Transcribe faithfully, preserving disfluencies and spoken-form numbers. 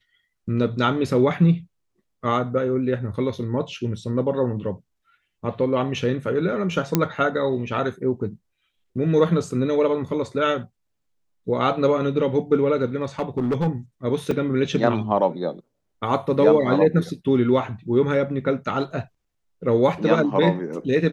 ان ابن عمي سوحني. قعد بقى يقول لي احنا نخلص الماتش ونستناه بره ونضربه. قعدت اقول له يا عم مش هينفع، يقول لي انا مش هيحصل لك حاجه ومش عارف ايه وكده. المهم رحنا استنينا ولا بعد ما نخلص لعب، وقعدنا بقى نضرب هوب، الولد جاب لنا اصحابه كلهم. ابص جنبي ما لقيتش يا ابن عمي. نهار ابيض. قعدت يا ادور عليه، نهار لقيت ابيض. نفسي الطول لوحدي، ويومها يا ابني كلت علقه. روحت يا بقى نهار البيت ابيض. لقيت